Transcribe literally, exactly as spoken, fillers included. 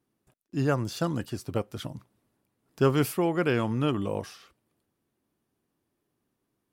igenkänner Christer Pettersson. Det jag vill fråga dig om nu, Lars,